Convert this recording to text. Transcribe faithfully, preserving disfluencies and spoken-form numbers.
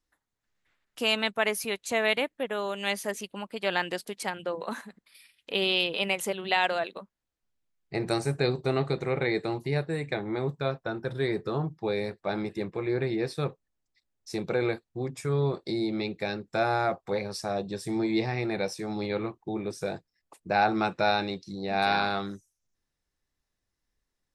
que me pareció chévere, pero no es así como que yo la ando escuchando eh, en el celular o algo. Entonces, ¿te gusta uno que otro reggaetón? Fíjate de que a mí me gusta bastante el reggaetón, pues para mis tiempos libres y eso, siempre lo escucho y me encanta, pues, o sea, yo soy muy vieja generación, muy old school, o sea, Dálmata, Nicky Ya. Jam,